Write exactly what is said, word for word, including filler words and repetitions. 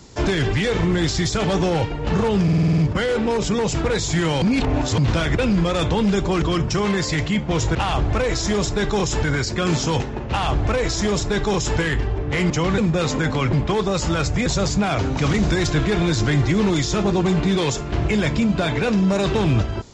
De viernes y sábado rompemos los precios. Santa gran maratón de col colchones y equipos de, a precios de coste. Descanso a precios de coste. En Cholendas de Col, todas las diez Aznar, que vence este viernes veintiuno y sábado veintidós en la quinta gran maratón.